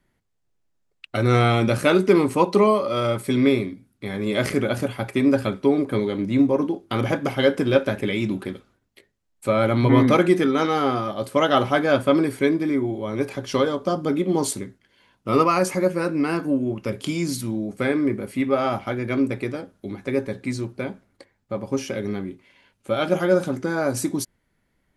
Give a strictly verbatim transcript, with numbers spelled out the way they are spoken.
انا دخلت من فتره آه، فيلمين، يعني اخر اخر حاجتين دخلتهم كانوا جامدين برضو. انا بحب حاجات اللي هي بتاعت العيد وكده، فلما امم. بتارجت ان انا اتفرج على حاجه فاميلي فريندلي وهنضحك شويه وبتاع بجيب مصري. لو انا بقى عايز حاجه فيها دماغ وتركيز وفاهم، يبقى فيه بقى حاجه جامده كده ومحتاجه تركيز وبتاع، فبخش اجنبي. فاخر حاجه دخلتها سيكو.